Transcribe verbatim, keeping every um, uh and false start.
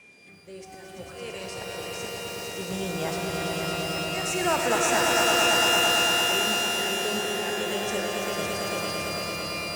de estas mujeres y niñas que han sido aplazadas.